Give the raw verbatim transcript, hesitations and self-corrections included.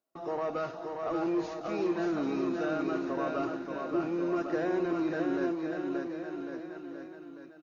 أو مسكينا ذا متربة ثم كان من الذين